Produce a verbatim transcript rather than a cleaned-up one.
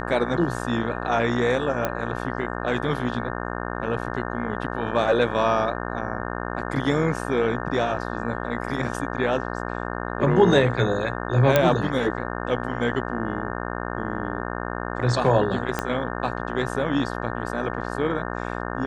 Cara, não é possível. Aí ela, ela fica. Aí tem uns vídeos, né? Ela fica como, tipo, vai levar a, a criança, entre aspas, né? A criança, entre aspas. A pro... boneca, né? Levar é, a boneca. A boneca pro. pro... Pra escola. Parque de diversão, parque de diversão, isso, parque de diversão, ela é professora, né?